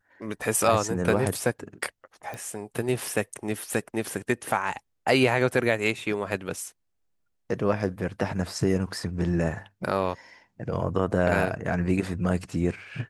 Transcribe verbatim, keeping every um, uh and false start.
بتحس اه ان بحس ان انت الواحد نفسك، بتحس ان انت نفسك نفسك نفسك تدفع اي حاجة وترجع تعيش يوم واحد بس. الواحد بيرتاح نفسيا، اقسم بالله. اه. الموضوع ده آه، يعني بيجي في دماغي كتير.